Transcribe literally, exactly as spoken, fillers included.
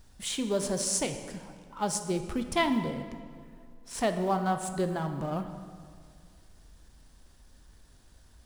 she was as sick as they pretended, said one of the number.